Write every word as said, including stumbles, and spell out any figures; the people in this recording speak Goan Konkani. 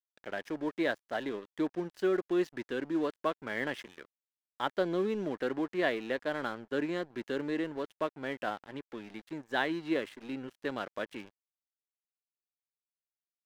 लांकडाच्यो बोटी आसताल्यो त्यो पूण चड पयस भितरबी वचपाक मेळनाशिल्ल्यो. आतां नवीन मोटर बोटी आयिल्ल्या कारणान दर्यांत भितर मेरेन वचपाक मेळटा आनी पयलींची जाळी जी आशिल्ली नुस्तें मारपाची